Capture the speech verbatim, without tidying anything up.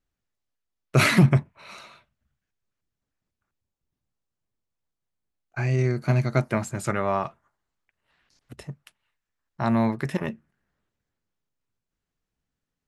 ああいう金かかってますね、それは。てあの、僕テニ、